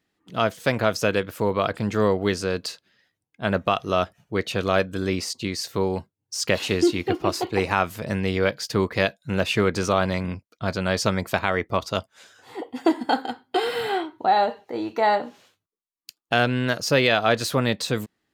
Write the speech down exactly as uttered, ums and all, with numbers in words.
I think I've said it before, but I can draw a wizard and a butler, which are like the least useful sketches you could possibly have in the U X toolkit, unless you're designing, I don't know, something for Harry Potter. Well, there you go. Um. So yeah, I just wanted to